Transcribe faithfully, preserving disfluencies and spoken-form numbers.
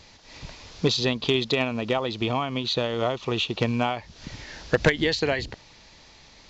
Missus N Q's down in the gullies behind me, so hopefully she can uh, repeat yesterday's